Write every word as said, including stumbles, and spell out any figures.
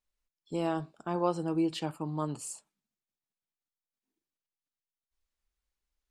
Yeah, I was in a wheelchair for months.